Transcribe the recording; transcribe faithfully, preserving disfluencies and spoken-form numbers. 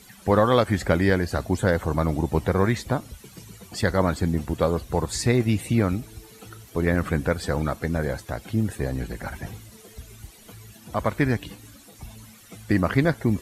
Por ahora la Fiscalía les acusa de formar un grupo terrorista. Si acaban siendo imputados por sedición, podrían enfrentarse a una pena de hasta quince años de cárcel. A partir de aquí, ¿te imaginas que un